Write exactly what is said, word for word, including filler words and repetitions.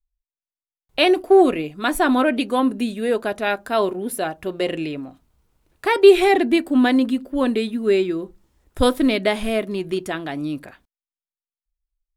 En kure ma samoro digomb dhi yueyo kata kao rusa to ber limo? Ka diher dhi kuma nigi kuonde yueyo, thothne daher ni dhi Tanganyika.